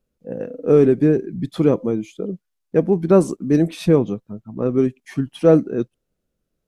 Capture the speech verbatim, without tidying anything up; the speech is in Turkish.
Ee, öyle bir bir tur yapmayı düşünüyorum. Ya bu biraz benimki şey olacak kankam. Hani böyle kültürel e,